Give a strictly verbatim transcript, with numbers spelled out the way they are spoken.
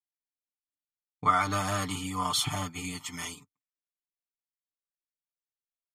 وعلى آله وأصحابه أجمعين.